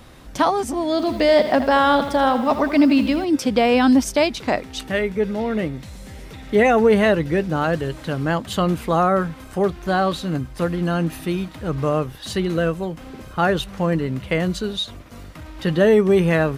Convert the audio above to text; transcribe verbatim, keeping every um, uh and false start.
Tell us a little bit about uh, what we're going to be doing today on the Stagecoach. Hey, good morning. Yeah, we had a good night at uh, Mount Sunflower, four thousand thirty-nine feet above sea level, highest point in Kansas. Today we have